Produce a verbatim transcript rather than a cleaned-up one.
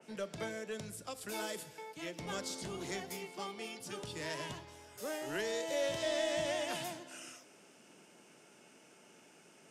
The burdens of life get much too heavy for me to carry.